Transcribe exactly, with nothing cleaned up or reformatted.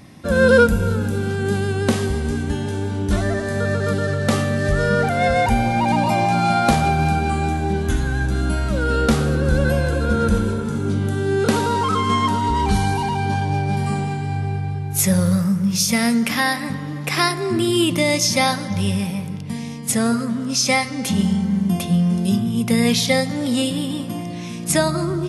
总想看看你的笑脸，总想听听你的声音，总